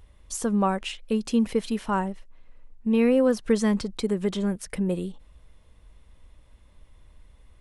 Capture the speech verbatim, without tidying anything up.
of March eighteen fifty-five, Miri was presented to the Vigilance Committee.